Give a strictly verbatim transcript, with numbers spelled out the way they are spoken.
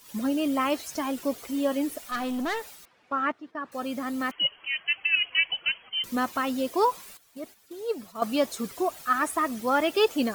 मैले लाइफस्टाइलको क्लियरेन्स आइलमा पार्टीका परिधानमा पाइएको यति भव्य छुटको आशा गरेकै थिइनँ।